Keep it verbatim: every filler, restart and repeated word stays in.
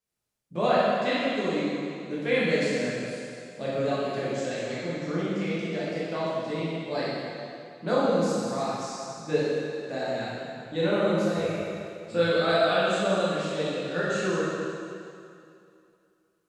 But typically, the fan base knows, like, without the coach saying, like, when Kareem Canty got kicked off the team, like, no one was surprised that that happened. You know what I'm saying? So I, I just don't understand it. Hurts your